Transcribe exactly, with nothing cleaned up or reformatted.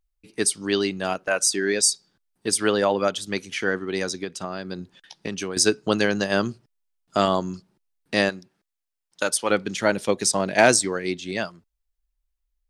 it's really not that serious. It's really all about just making sure everybody has a good time and enjoys it when they're in the M. Um, and that's what I've been trying to focus on as your A G M.